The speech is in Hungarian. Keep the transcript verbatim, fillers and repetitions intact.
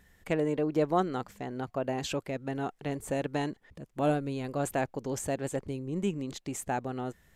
Ellenére ugye vannak fennakadások ebben a rendszerben, tehát valamilyen gazdálkodó szervezet még mindig nincs tisztában az